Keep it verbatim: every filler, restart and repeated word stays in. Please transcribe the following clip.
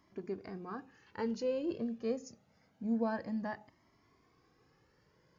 to give M R, and J E in case you are in the